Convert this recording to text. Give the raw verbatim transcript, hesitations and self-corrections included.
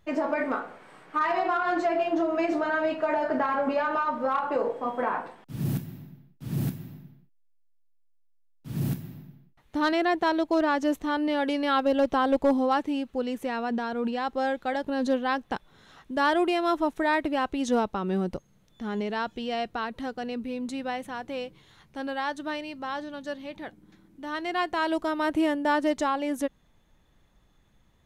ઝપટમાં highway વાહન checking ઝુંબેશ બનાવી કડક, દારૂડિયામાં વ્યાપ્યો ફફડાટ. ધાનેરા તાલુકો રાજસ્થાનને અડીને આવેલો તાલુકો હોવાથી પોલીસે આવા દારૂડિયા પર કડક નજર રાખતા દારૂડિયામાં ફફડાટ વ્યાપી જવા પામ્યો હતો. ધાનેરા પીઆઈ પાઠક અને ભીમજીભાઈ સાથે ધનરાજભાઈની બાજ નજર હેઠળ ધાનેરા તાલુકામાંથી અંદાજે ચાલીસ